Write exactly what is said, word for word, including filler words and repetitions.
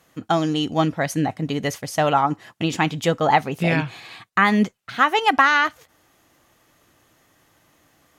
only one person that can do this for so long when you're trying to juggle everything. Yeah. And having a bath